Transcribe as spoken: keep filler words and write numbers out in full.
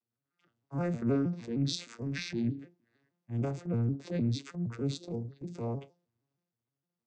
I've learned things from sheep, and I've learned things from Crystal, he thought.